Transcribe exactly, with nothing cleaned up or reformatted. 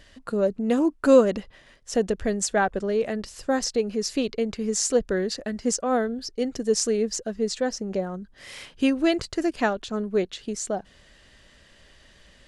Good, no good, said the prince rapidly, and thrusting his feet into his slippers and his arms into the sleeves of his dressing gown, he went to the couch on which he slept.